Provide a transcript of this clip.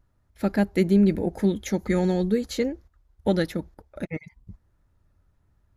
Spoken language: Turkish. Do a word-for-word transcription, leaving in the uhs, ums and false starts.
Fakat dediğim gibi okul çok yoğun olduğu için o da çok